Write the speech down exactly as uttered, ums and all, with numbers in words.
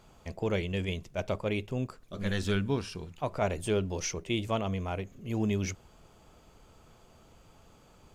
korai növényt betakarítunk. Akár egy zöld borsót? Akár egy zöld borsót, így van, ami már június